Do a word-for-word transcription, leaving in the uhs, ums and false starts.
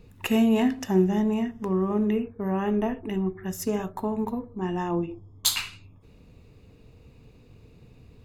Kenya, Tanzania, Burundi, Rwanda, Demokrasia ya Kongo, Malawi.